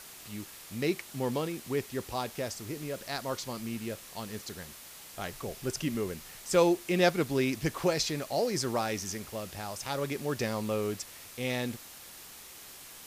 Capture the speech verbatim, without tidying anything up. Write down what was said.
you make more money with your podcast. So hit me up at Mark Savant Media on Instagram. All right, cool. Let's keep moving. So inevitably, the question always arises in Clubhouse, how do I get more downloads? And